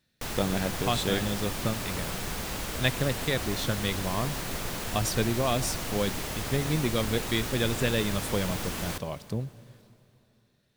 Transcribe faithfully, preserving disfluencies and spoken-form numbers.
lehetőség. Hatványozottan, igen. Nekem egy kérdésem még van, az pedig az, hogy itt még mindig a, vagy az elején a folyamatoknál tartunk.